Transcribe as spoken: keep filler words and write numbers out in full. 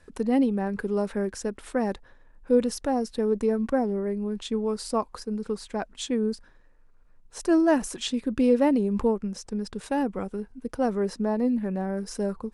that any man could love her except Fred, who had espoused her with the umbrella ring when she wore socks and little strapped shoes, still less that she could be of any importance to Mister Fairbrother, the cleverest man in her narrow circle.